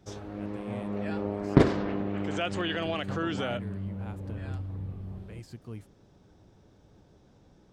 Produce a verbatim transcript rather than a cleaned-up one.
at the end. Yeah. Because that's where you're going to want to cruise at. You have to yeah. basically